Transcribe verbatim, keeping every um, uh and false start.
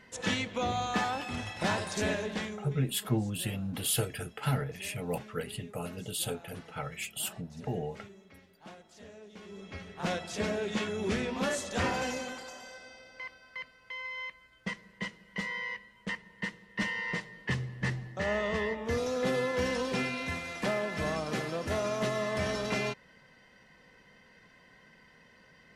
Public schools in De Soto Parish are operated by the De Soto Parish School Board. I tell you we must die.